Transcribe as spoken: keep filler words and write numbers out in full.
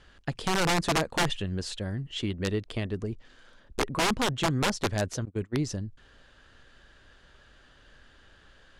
"I cannot answer that question, Miss Stern," she admitted candidly, "but Grandpa Jim must have had some good reason."